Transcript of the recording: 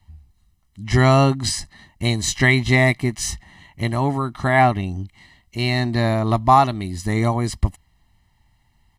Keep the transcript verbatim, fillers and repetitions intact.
drugs and straitjackets and overcrowding and uh, lobotomies. They always